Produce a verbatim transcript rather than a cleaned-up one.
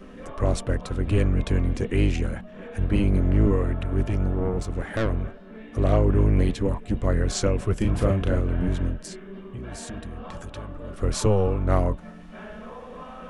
The prospect of again returning to Asia and being immured within the walls of a harem, allowed only to occupy herself with infantile amusements, ill suited to the temper of her soul now